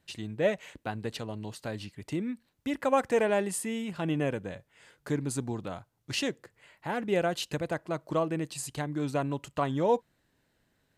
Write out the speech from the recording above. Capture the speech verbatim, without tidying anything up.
eşliğinde bende çalan nostaljik ritim, bir kavak terelellisi hani nerede? Kırmızı burada. Işık. Her bir araç tepe taklak kural denetçisi kem gözler not tutan yok.